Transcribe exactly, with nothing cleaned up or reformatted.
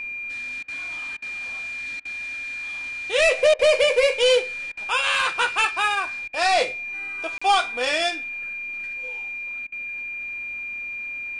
Hey! The fuck, man?